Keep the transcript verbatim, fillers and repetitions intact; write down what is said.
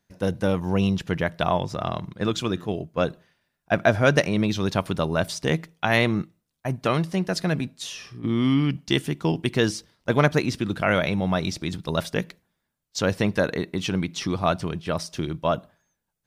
the the range projectiles. Um, it looks really cool, but I've I've heard the aiming is really tough with the left stick. I'm I don't think that's going to be too difficult because like when I play E-Speed Lucario, I aim all my E-Speeds with the left stick, so I think that it, it shouldn't be too hard to adjust to. But